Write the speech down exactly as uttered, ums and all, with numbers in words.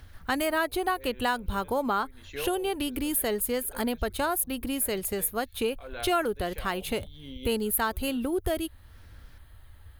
અને રાજ્યના કેટલાક ભાગોમાં શૂન્ય ડિગ્રી સેલ્સિયસ અને પચાસ ડિગ્રી સેલ્સિયસ વચ્ચે જળઉતર થાય છે. તેની સાથે લૂ તરી